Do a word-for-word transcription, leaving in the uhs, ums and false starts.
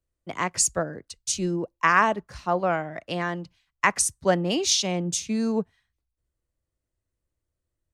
an expert to add color and explanation to